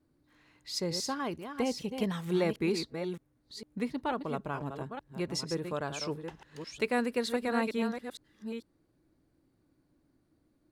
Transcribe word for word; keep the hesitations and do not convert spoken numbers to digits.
Σε site τέτοια και να βλέπεις, δείχνει πάρα πολλά πράγματα για τη συμπεριφορά σου. Τι κάνετε κύριε Σφακιανάκη?